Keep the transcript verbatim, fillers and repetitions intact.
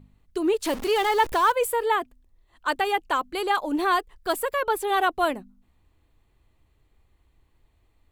तुम्ही छत्री आणायला का विसरलात? आता या तापलेल्या उन्हात कसं काय बसणार आपण?